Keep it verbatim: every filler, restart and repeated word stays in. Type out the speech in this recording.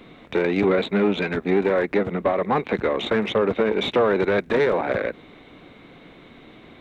uh, U S News interview that I had given about a month ago. Same sort of th story that Ed Dale had.